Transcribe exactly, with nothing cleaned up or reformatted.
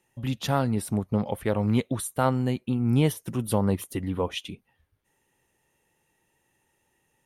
nieobliczalnie smutną ofiarą nieustannej i niestrudzonej wstydliwości.